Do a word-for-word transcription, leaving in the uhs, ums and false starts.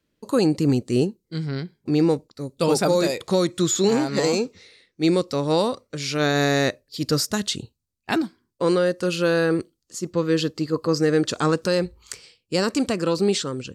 Oko intimity, uh-huh. mimo toho to ko- ko- koitusu, hej, mimo toho, že ti to stačí. Áno. Ono je to, že si povie, že ty kokos, neviem čo, ale to je, ja nad tým tak rozmýšľam, že